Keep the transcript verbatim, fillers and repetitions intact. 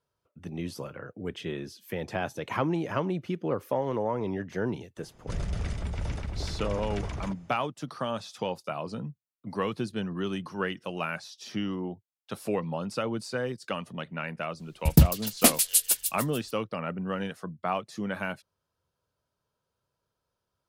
the newsletter, which is fantastic. How many how many people are following along in your journey at this point? So I'm about to cross twelve thousand. Growth has been really great the last two to four months, I would say. It's gone from like nine thousand to twelve thousand. So I'm really stoked on it. I've been running it for about two and a half